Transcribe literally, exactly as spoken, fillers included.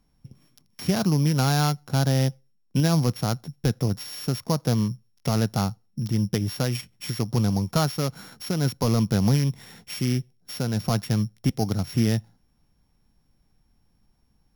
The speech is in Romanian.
chiar lumina aia care ne-a învățat pe toți să scoatem toaleta din peisaj și să o punem în casă, să ne spălăm pe mâini și să ne facem tipografie